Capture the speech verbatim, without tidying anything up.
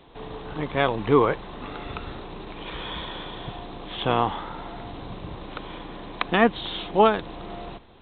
I think that'll do it. So that's what